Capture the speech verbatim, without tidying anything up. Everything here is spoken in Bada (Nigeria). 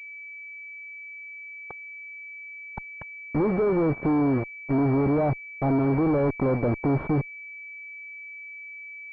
Nigeweki Nigeria pananggula eklo dan kufu.